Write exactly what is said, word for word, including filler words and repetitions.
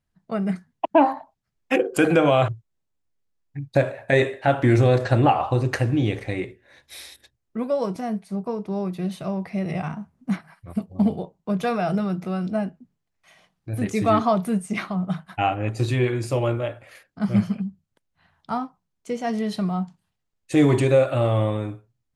我呢？真的吗？对，哎，他比如说啃老或者啃你也可以。如果我赚足够多，我觉得是 OK 的呀。哦，我我赚不了那么多，那那自己管得出去好自己好了。啊，得出去送外卖。嗯，啊，接下去是什么？所以我觉得，嗯、